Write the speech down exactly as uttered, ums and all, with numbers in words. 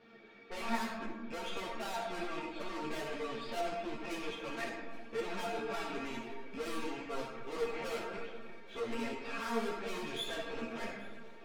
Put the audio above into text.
They have, they're so fast reading some of the guys that go seventeen pages per minute. They don't have the time to be waiting for little characters. So the entire page is sent to the printer.